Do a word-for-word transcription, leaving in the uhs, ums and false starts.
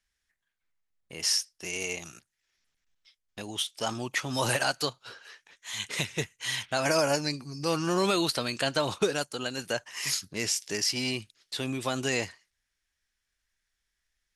Este, Me gusta mucho Moderato. La verdad, verdad, me- no, no, no me gusta, me encanta Moderato, la neta. Este, sí, soy muy fan de.